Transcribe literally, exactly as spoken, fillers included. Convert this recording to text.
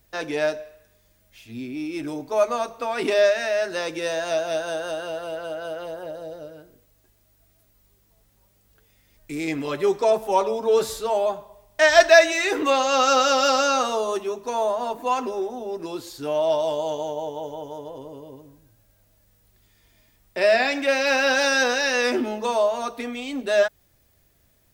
eleget, síruk alatt a jelleget. Én vagyok a falu rossza, de én vagyok a falu rossza. Engem mugat minden